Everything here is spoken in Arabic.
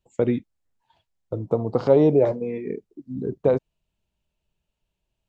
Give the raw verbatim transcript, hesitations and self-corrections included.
فريق. انت متخيل يعني التأثير.